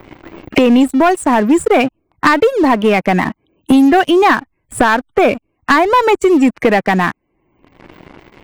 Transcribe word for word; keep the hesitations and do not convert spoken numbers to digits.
Tennis ᱵᱚᱞ service ᱨᱮ ᱟᱹᱰᱤᱧ ᱵᱷᱟᱜᱮ ᱟᱠᱟᱱᱟ ᱾ ᱤᱧ ᱫᱚ ᱤᱧᱟᱹᱜ ᱥᱟᱨᱵᱷ ᱛᱮ ᱟᱭᱢᱟ ᱢᱮᱪᱤᱧ ᱡᱤᱛᱠᱟᱹᱨ ᱟᱠᱟᱱᱟ ᱾